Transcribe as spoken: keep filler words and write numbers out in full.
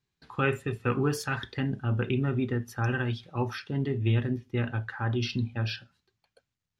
Stadtkäufe verursachten aber immer wieder zahlreiche Aufstände während der akkadischen Herrschaft.